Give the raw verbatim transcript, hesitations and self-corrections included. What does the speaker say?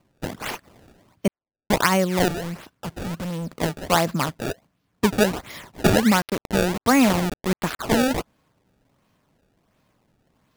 I love a company like Thrive Market, because Thrive Market brand is the whole